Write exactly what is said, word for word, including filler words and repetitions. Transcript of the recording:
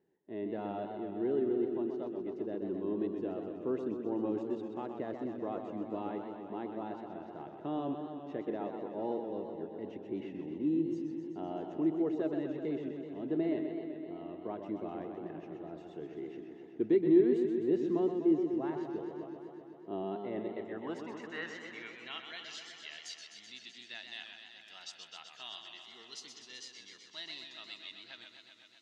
And uh, you know, really, really fun stuff. We'll get to that in a moment. Uh, but first and foremost, this podcast is brought to you by my glass class dot com. Check it out for all of your educational needs. Uh, twenty-four seven education on demand. Uh, brought to you by the National Glass Association. The big news this month is Glass Build Month. Uh, and if you're listening to this and you have not registered yet, you need to do that now at glass build dot com. And if you are listening to this and you're planning on coming and you haven't